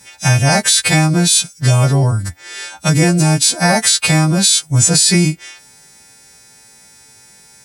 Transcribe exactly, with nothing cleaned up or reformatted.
at axe camus dot org. Again, that's axe camus with a C